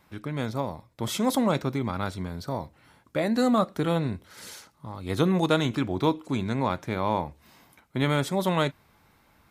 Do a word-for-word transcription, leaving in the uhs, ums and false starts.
끌면서 또 싱어송라이터들이 많아지면서 밴드 음악들은 어, 예전보다는 인기를 못 얻고 있는 것 같아요. 왜냐면 싱어송라이터